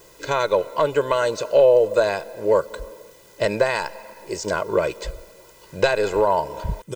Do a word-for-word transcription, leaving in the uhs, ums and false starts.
Chicago undermines all that work. And that is not right. That is wrong.